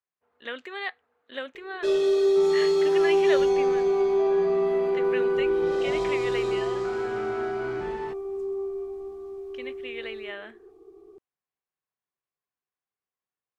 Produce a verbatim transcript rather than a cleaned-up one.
La última... La última... Creo que no dije la última. Te pregunté quién escribió la Ilíada. ¿Quién escribió la Ilíada?